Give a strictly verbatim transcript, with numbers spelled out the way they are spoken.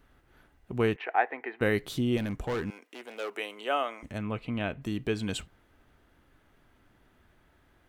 which I think is very key and important, even though being young and looking at the business